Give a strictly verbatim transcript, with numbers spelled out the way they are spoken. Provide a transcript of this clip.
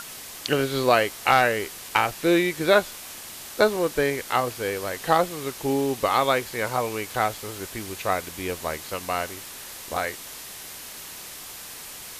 And it's just like, alright, I feel you, because that's, that's one thing I would say. Like, costumes are cool, but I like seeing Halloween costumes that people try to be of, like, somebody. Like,